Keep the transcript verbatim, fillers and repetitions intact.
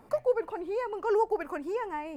ก็กูเป็นคนเหี้ยมึงก็รู้ว่ากูเป็นคนเหี้ยไง